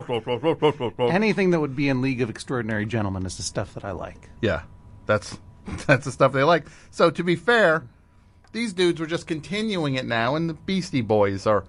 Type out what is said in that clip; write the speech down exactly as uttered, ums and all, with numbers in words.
anything that would be in League of Extraordinary Gentlemen is the stuff that I like. Yeah, that's that's the stuff they like. So to be fair, these dudes were just continuing it now, and the Beastie Boys are